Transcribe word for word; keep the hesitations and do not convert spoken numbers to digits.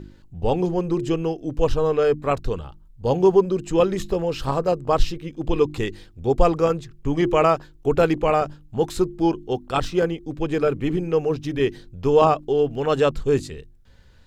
বঙ্গবন্ধুর জন্য উপাসনালয়ে প্রার্থনা। বঙ্গবন্ধুর চুয়াল্লিশতম শাহাদাত বার্ষিকী উপলক্ষে গোপালগঞ্জ, টুঙ্গিপাড়া, কোটালীপাড়া, মুকসুদপুর ও কাশিয়ানী উপজেলার বিভিন্ন মসজিদে দোয়া ও মোনাজাত হয়েছে।